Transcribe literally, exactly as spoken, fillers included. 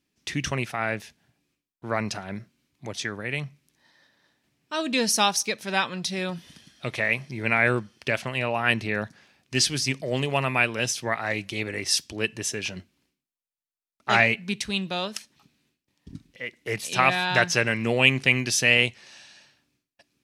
two twenty-five runtime. What's your rating? I would do a soft skip for that one too. Okay, you and I are definitely aligned here. This was the only one on my list where I gave it a split decision. Like I between both? It, it's tough. Yeah. That's an annoying thing to say.